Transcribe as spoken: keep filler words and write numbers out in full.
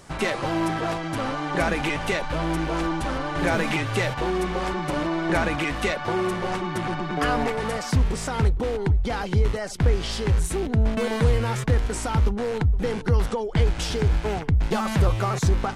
Get, gotta get, get, gotta get, get, gotta get, get. I'm on that supersonic boom, y'all hear that spaceship zoom. When I step inside the room, them girls go ape shit. Mm. Y'all stuck on super